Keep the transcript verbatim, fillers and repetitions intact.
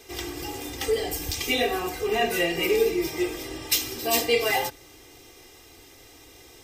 இல்ல நான் சொன்ன டெலிவரி இருக்கு பர்த்டே பாய்